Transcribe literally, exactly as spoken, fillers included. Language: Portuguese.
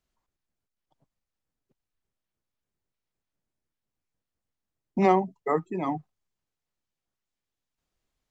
Não, pior que não.